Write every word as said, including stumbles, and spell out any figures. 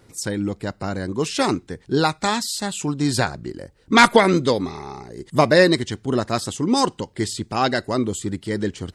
tassello che appare angosciante, la tassa sul disabile. Ma quando mai? Va bene che c'è pure la tassa sul morto, che si paga quando si richiede il certificato